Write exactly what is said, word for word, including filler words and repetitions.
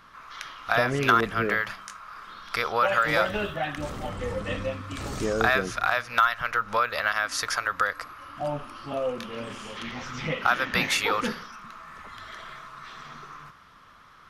I have nine hundred. Get wood, hurry up. I have I have nine hundred wood and I have six hundred brick. Oh, so good. I have a big shield.